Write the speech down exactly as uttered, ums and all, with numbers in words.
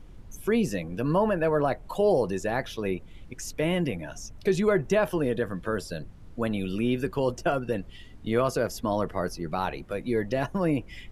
freezing. The moment that we're like cold is actually expanding us. Because you are definitely a different person when you leave the cold tub than you also have smaller parts of your body, but you're definitely